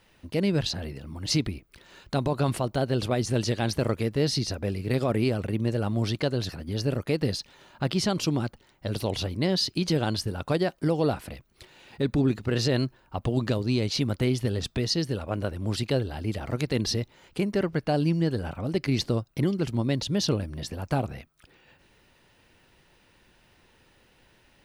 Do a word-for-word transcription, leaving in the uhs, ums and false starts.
Que aniversari del municipi. Tampoc han faltat els balls dels gegants de Roquetes, Isabel i Gregori, al ritme de la música dels grallers de Roquetes. Aquí s'han sumat els dolçainers i gegants de la colla Logolafre. El públic present ha pogut gaudir així mateix de les peces de la banda de música de la Lira Roquetense que ha interpretat l'himne de l'Arrabal de Cristo en un dels moments més solemnes de la tarda.